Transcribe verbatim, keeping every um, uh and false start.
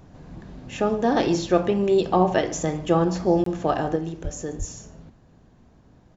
Shawnda IS dropping Me off At Saint John's Home For Elderly Persons